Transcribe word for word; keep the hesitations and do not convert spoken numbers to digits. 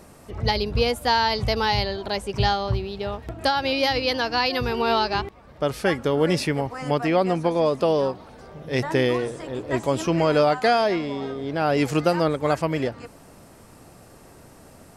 La limpieza, el tema del reciclado divino. Toda mi vida viviendo acá y no me muevo acá. Perfecto, buenísimo. Motivando un poco todo este, el, el consumo de lo de acá y, y nada, disfrutando con la familia.